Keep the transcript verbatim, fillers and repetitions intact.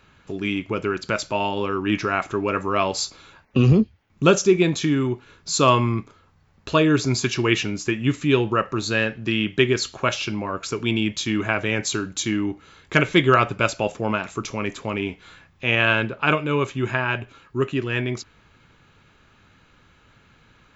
the league, whether it's best ball or redraft or whatever else. Mm-hmm. Let's dig into some players and situations that you feel represent the biggest question marks that we need to have answered to kind of figure out the best ball format for twenty twenty. And I don't know if you had rookie landings.